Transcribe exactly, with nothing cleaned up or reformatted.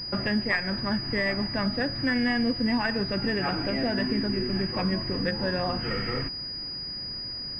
Potensielle noe som har vært godt ansett, men nå som jeg har rosa tredje data, så er det fint at vi får brukt dem i oktober for å